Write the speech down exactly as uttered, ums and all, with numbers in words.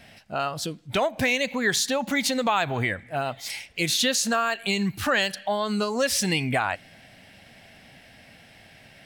Uh, so don't panic. We are still preaching the Bible here. Uh, it's just not in print on the listening guide.